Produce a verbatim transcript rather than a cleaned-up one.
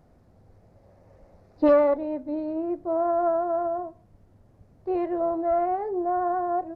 Keribibo tirumenar